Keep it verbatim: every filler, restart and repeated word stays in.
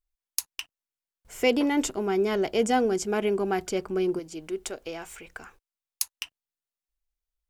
Ferdinand Omanyala e jang'wech maringo matek moingo ji duto e Afrika.